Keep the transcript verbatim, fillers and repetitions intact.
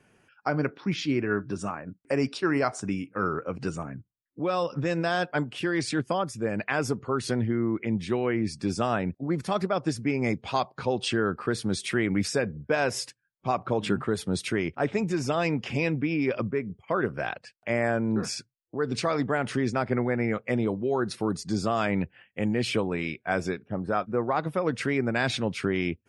I'm an appreciator of design and a curiosity-er of design. Well, then that, I'm curious your thoughts then, as a person who enjoys design. We've talked about this being a pop culture Christmas tree, and we've said best pop culture mm-hmm. Christmas tree. I think design can be a big part of that. And sure. where the Charlie Brown tree is not going to win any, any awards for its design initially as it comes out, the Rockefeller tree and the National tree